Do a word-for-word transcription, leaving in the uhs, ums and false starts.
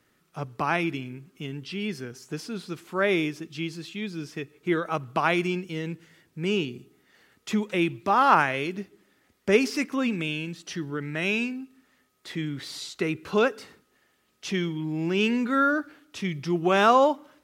Abiding in Jesus. This is the phrase that Jesus uses here, abiding in me. To abide basically means to remain, to stay put, to linger, to dwell,